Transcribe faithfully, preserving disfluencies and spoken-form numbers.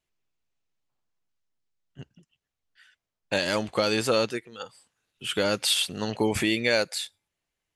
É, é um bocado exótico, meu. Os gatos, não confio em gatos.